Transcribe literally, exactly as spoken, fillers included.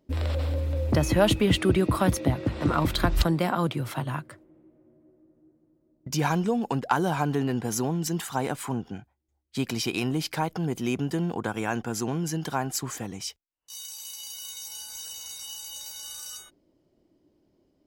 Das Hörspielstudio Kreuzberg im Auftrag von der Audio Verlag. Die Handlung und alle handelnden Personen sind frei erfunden. Jegliche Ähnlichkeiten mit lebenden oder realen Personen sind rein zufällig.